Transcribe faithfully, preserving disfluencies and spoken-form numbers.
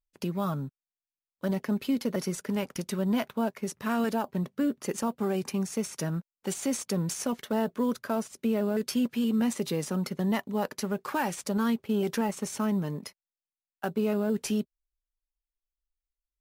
fifty-one. When a computer that is connected to a network is powered up and boots its operating system, the system's software broadcasts B O O T P messages onto the network to request an I P address assignment. A B O O T P